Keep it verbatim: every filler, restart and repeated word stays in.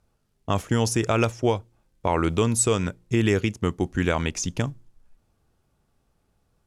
influencé à la fois par le dancehall et les rythmes populaires mexicains,